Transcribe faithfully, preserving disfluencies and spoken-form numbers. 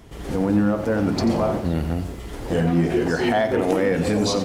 And when you're up there in the tee box, mm-hmm. and you, you're hacking away and hitting some